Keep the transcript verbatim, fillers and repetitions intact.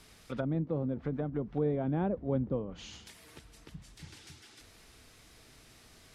departamentos donde el Frente Amplio puede ganar o en todos?